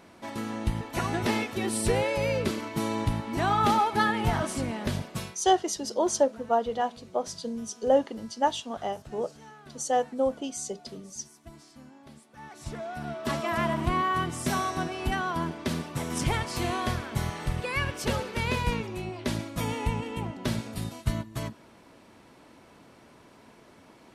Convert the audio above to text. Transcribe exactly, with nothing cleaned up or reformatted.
Service was also provided out of Boston's Logan International Airport to serve northeast cities.